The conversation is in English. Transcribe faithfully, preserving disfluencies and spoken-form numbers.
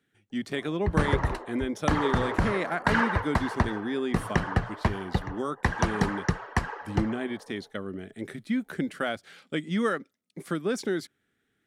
You take a little break, and then suddenly you're like, hey, I, I need to go do something really fun, which is work in the United States government. And could you contrast, like you were, for listeners